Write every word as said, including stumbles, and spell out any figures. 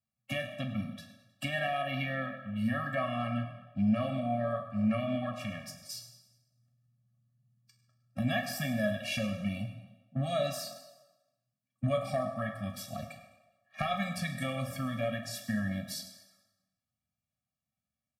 Get the boot. Get out of here. You're gone. No more. No more chances. The next thing that it showed me was what heartbreak looks like. Having to go through that experience